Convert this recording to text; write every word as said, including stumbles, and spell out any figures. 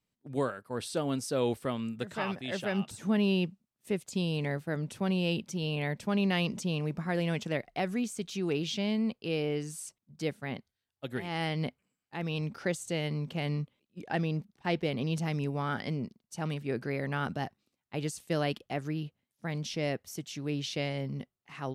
work, or so-and-so from the or coffee from, or shop. Or from twenty fifteen or from twenty eighteen or twenty nineteen. We hardly know each other. Every situation is different. Agreed. And I mean, Kristen can, I mean, pipe in anytime you want and tell me if you agree or not. But I just feel like every friendship situation, how